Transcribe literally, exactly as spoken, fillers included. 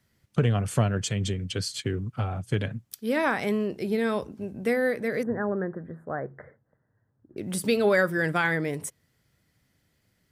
putting on a front or changing just to uh, fit in. Yeah. And, you know, there there is an element of just like, just being aware of your environment.